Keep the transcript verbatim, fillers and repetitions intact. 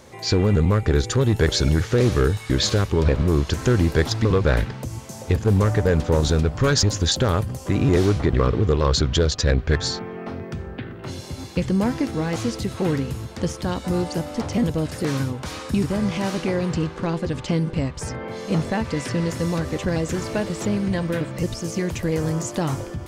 So when the market is twenty pips in your favor, your stop will have moved to thirty pips below that. If the market then falls and the price hits the stop, the E A would get you out with a loss of just ten pips. If the market rises to forty, the stop moves up to ten above zero. You then have a guaranteed profit of ten pips. In fact, as soon as the market rises by the same number of pips as your trailing stop,